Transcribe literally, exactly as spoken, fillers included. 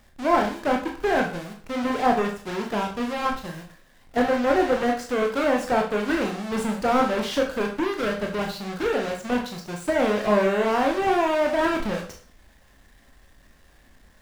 One got the bear milk, and the other three got the water. And when one of the next-door girls got the ring, Missus Dahmer shook her finger at the blushing girl as much as to say, "Oh, I know all about it."